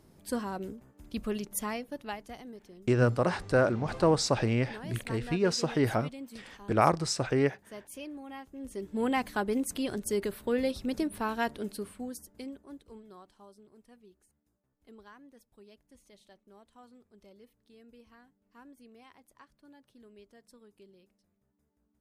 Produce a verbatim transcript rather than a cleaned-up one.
zu haben. Die Polizei wird weiter ermitteln. إذا طرحت المحتوى الصحيح بالكيفية الصحيحة بالعرض الصحيح. Seit zehn Monaten sind Mona Grabinski und Silke Fröhlich mit dem Fahrrad und zu Fuß in und um Nordhausen unterwegs. Im Rahmen des Projektes der Stadt Nordhausen und der Lift GmbH haben sie mehr als achthundert Kilometer zurückgelegt.